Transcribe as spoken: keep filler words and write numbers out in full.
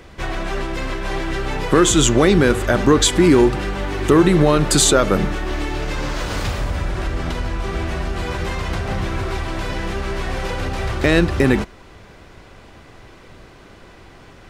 versus Weymouth at Brooks Field, thirty-one to seven. And in a